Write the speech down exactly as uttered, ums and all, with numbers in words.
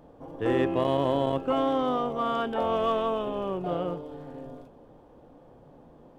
T'es pas encore un homme.